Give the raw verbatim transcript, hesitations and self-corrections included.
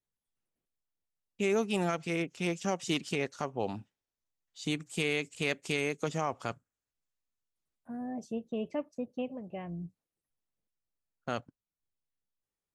เค้กก็กินครับเค้กเค้กชอบชีสเค้กครับผมชีสเค้กเคฟเค้กก็ชอบครับอ่าชีสเค้กชอบชีสเค้กเหมือนกันครับ